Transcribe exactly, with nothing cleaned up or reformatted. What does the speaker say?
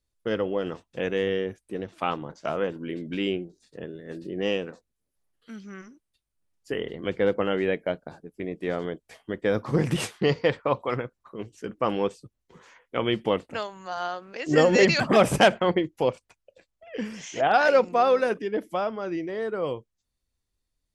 pero bueno, eres, tienes fama, ¿sabes? El bling bling, el, el dinero. Ujú. Sí, me quedo con la vida de caca, definitivamente. Me quedo con el dinero, con, el- con ser famoso. No me importa. No mames, No ¿en me serio? importa, no me importa. Ay, Claro, Paula, no. tienes fama, dinero.